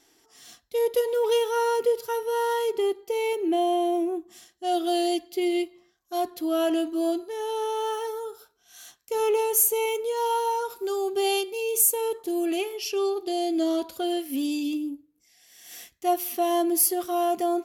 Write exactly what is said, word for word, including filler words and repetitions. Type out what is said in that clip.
Tu te nourriras du travail de tes mains. Aurais-tu à toi le bonheur? Que le Seigneur nous bénisse tous les jours de notre vie. Ta femme sera dans